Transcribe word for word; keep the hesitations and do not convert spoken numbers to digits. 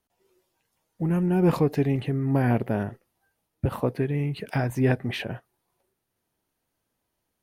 اونم نه به خاطر اینکه مردن، به خاطر اینکه اذیت میشن.